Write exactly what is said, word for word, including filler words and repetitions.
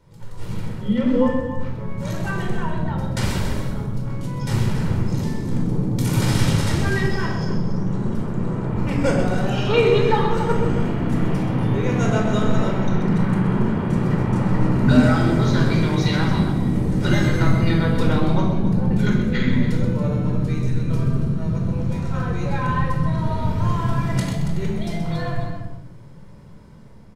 Iya, Bu. Garang ko sa atin yung siya ako. Wala, natapon yung nagpulang mo.